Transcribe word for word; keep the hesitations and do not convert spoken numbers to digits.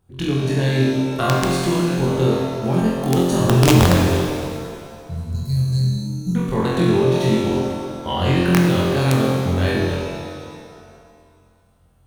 ലോഞ്ചിനായി app സ്റ്റോറിൽ പുറത്ത് വളരെ കുറച്ച് ആളുകളുണ്ടായിരുന്നു. ഒരു പ്രൊഡക്റ്റ് ലോഞ്ച് ചെയ്യുമ്പോൾ ആയിരക്കണക്കിന് ആൾക്കാരാണ് ഉണ്ടായിരുന്നത്.